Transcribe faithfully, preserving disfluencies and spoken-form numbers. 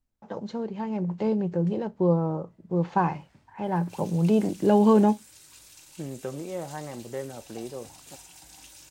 Hoạt động chơi thì hai ngày một đêm thì tớ nghĩ là vừa vừa phải, hay là cậu muốn đi lâu hơn không? Ừ, tớ nghĩ là hai ngày một đêm là hợp lý rồi.